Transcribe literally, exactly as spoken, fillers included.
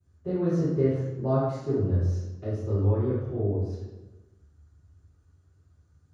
There was a death-like stillness as the lawyer paused.